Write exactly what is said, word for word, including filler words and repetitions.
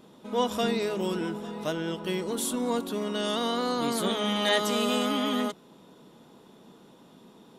وخير الخلق أسوتنا بسنتهم